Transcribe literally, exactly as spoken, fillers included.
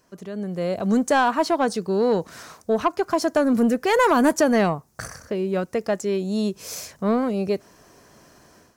드렸는데 문자 하셔가지고 오, 합격하셨다는 분들 꽤나 많았잖아요. 크, 여태까지 이 어, 이게